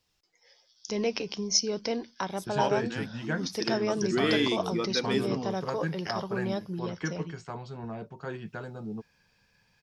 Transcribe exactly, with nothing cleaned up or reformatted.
Denek ekin zioten arrapaladan ustekabean deitutako hauteskundeetarako elkarguneak bilatzeri.